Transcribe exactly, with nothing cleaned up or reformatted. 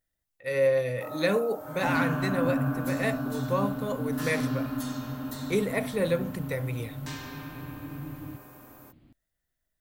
آه لو بقى عندنا وقت بقى وطاقة ودماغ بقى، ايه الأكلة اللي ممكن تعمليها؟